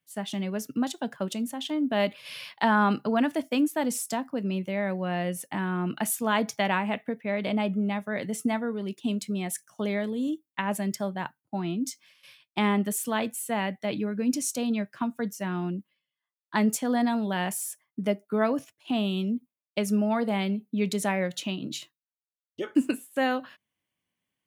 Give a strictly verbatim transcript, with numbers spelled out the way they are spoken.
session. It was much of a coaching session, but um, one of the things that has stuck with me there was um, a slide that I had prepared, and I'd never, this never really came to me as clearly as until that point. And the slide said that you were going to stay in your comfort zone until and unless the growth pain is more than your desire of change. Yep. So